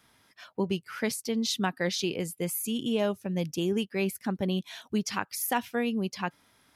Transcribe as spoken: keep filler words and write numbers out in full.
will be Kristen Schmucker. She is the C E O from the Daily Grace Company. We talk suffering. We talk